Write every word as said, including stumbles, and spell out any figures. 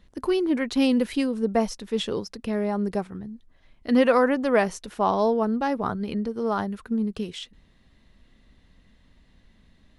The queen had retained a few of the best officials to carry on the government, and had ordered the rest to fall one by one into the line of communication.